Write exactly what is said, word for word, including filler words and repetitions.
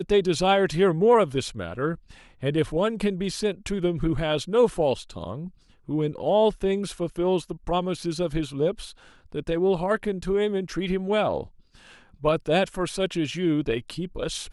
that they desire to hear more of this matter, and if one can be sent to them who has no false tongue, who in all things fulfills the promises of his lips, that they will hearken to him and treat him well. But that for such as you they keep us